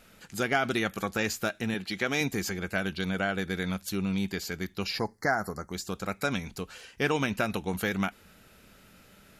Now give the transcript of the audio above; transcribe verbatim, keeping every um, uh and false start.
Zagabria protesta energicamente, il segretario generale delle Nazioni Unite si è detto scioccato da questo trattamento e Roma intanto conferma